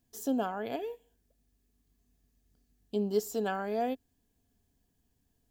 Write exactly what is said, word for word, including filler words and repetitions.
scenario, in this scenario,